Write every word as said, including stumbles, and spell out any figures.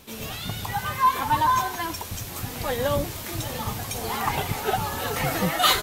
เอาไปแล้วขึ้นเลยฝนลง